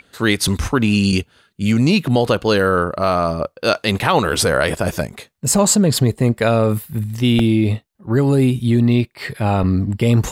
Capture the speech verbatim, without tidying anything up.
create some pretty unique multiplayer uh, uh, encounters there, I, I think. This also makes me think of the really unique um, gameplay